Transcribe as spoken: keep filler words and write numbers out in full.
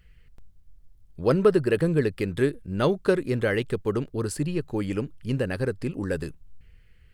ஒன்பது கிரகங்களுக்கென்று நௌகர் என்று அழைக்கப்படும் ஒரு சிறிய கோயிலும் இந்த நகரத்தில் உள்ளது.